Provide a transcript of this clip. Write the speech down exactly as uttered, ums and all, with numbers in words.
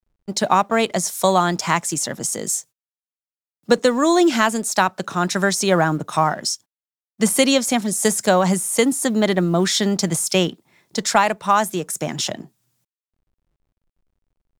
to operate as full-on taxi services. But the ruling hasn't stopped the controversy around the cars. The city of San Francisco has since submitted a motion to the state to try to pause the expansion.